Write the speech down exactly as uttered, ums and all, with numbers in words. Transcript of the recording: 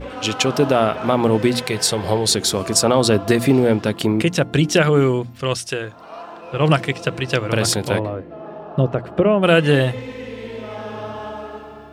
Že čo teda mám robiť, keď som homosexuál, keď sa naozaj definujem takým... Keď ťa priťahujú proste rovnaké, keď ťa priťahujú rovnaké pohlavy. No tak v prvom rade